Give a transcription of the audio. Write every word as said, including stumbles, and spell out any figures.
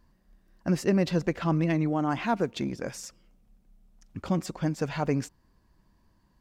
And this image has become the only one I have of Jesus, a consequence of having